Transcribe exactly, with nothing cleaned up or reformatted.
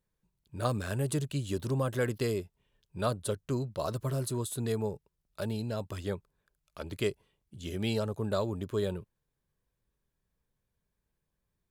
నా మేనేజర్కి ఎదురు మాట్లాడితే నా జట్టు బాధపడాల్సి వస్తుందేమో అని నా భయం, అందుకే ఏమీ అనకుండా ఉండిపోయాను.